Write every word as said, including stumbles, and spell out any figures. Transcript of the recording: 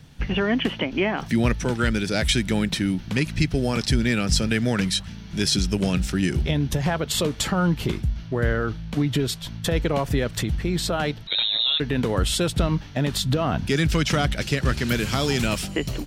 Because they're interesting, yeah. If you want a program that is actually going to make people want to tune in on Sunday mornings, this is the one for you. And to have it so turnkey, where we just take it off the F T P site, put it into our system, and it's done. Get InfoTrack. I can't recommend it highly enough. It's